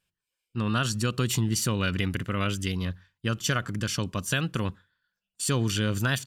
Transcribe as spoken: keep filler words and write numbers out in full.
ну, нас ждет очень веселое времяпрепровождение. Я вот вчера, когда шел по центру, все уже, знаешь,